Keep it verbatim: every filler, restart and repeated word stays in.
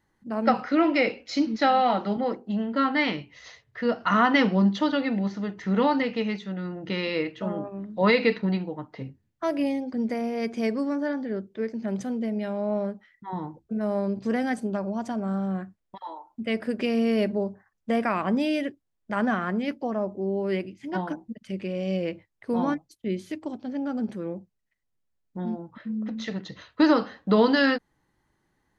그러니까 나는, 그런 게 음, 진짜 너무 인간의 그 안의 원초적인 모습을 드러내게 해주는 게 좀 어, 저에게 돈인 것 같아. 하긴, 근데 대부분 사람들이 로또 일 등 당첨되면, 어, 그러면 불행해진다고 하잖아. 어, 근데 그게 뭐 내가 아닐, 나는 아닐 거라고 얘기, 생각하는 어, 게 되게 교만할 어. 수 있을 것 같다는 생각은 들어. 음, 어, 음, 그치, 그치. 그래서 너는